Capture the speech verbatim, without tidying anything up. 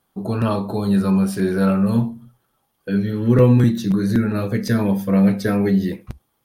kuko nta kubahiriza amasezerano biburamo ikiguzi runaka cyaba amafaranga cyangwa igihe.